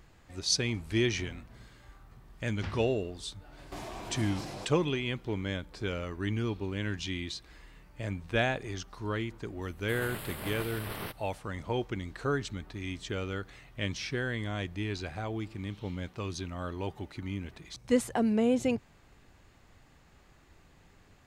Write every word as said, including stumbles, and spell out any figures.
the same vision and the goals to totally implement uh, renewable energies, and that is great that we're there together offering hope and encouragement to each other and sharing ideas of how we can implement those in our local communities. This amazing